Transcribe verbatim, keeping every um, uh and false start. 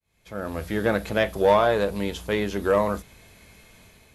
Term. If you're going to connect Y, that means phase of ground.